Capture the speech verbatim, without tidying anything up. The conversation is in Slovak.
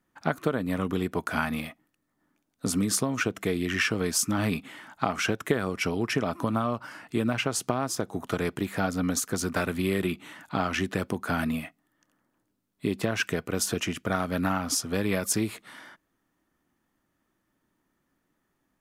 a ktoré nerobili pokánie. Zmyslom všetkej Ježišovej snahy a všetkého, čo učil a konal, je naša spása, ku ktorej prichádzame skrze dar viery a žité pokánie. Je ťažké presvedčiť práve nás, veriacich,